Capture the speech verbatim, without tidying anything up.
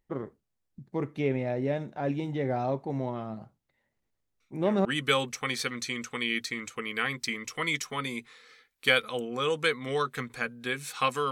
por- porque me hayan alguien llegado como a... No, mejor. Rebuild twenty seventeen, twenty eighteen, twenty nineteen, twenty twenty get a little bit more competitive, hover